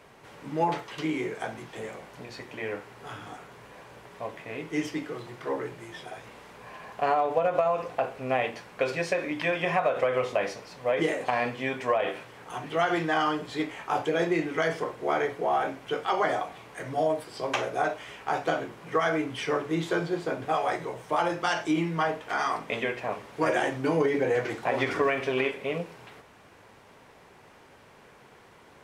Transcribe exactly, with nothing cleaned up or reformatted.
more clear and detailed. You see clearer. Uh-huh. Okay. It's because the problem is I. Uh, what about at night? Because you said you you have a driver's license, right? Yes. And you drive. I'm driving now. You see, after I didn't drive for quite a while, so, uh, well, a month or something like that, I started driving short distances, and now I go far back in my town. In your town. Where I know even every corner. And you currently live in?